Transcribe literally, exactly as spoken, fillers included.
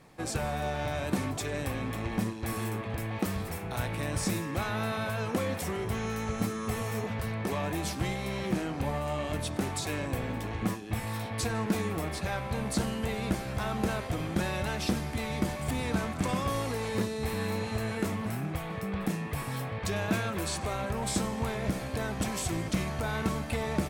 As I'd intended, I can't see my way through what is real and what's pretended. Tell me what's happening to me. I'm not the man I should be. Feel I'm falling down a spiral somewhere, down to so deep I don't care.